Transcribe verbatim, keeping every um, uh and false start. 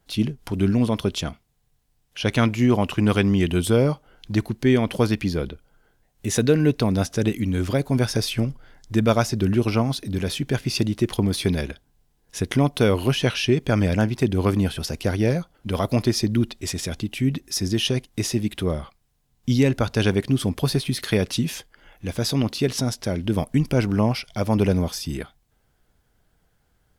utile pour de longs entretiens. Chacun dure entre une heure et demie et deux heures, découpés en trois épisodes. Et ça donne le temps d'installer une vraie conversation, débarrassée de l'urgence et de la superficialité promotionnelle. Cette lenteur recherchée permet à l'invité de revenir sur sa carrière, de raconter ses doutes et ses certitudes, ses échecs et ses victoires. I L partage avec nous son processus créatif, la façon dont I L s'installe devant une page blanche avant de la noircir.